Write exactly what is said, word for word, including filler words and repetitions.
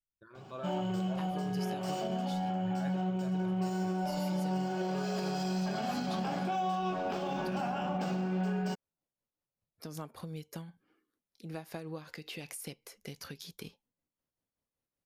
يعني انت رايح عند الموظف المفروض يستخدم الحاجات كلها تبقى هناك sufficient Dans un premier temps, il va falloir que tu acceptes d'être guidé.